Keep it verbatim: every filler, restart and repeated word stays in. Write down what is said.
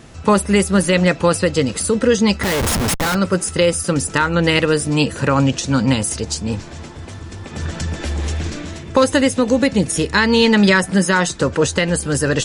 Postali smo zemlja posvađanih supružnika jer smo stalno pod stresom, stalno nervozni, hronično nesrećni. Postali smo gubitnici, a nije nam jasno zašto. Pošteno smo završili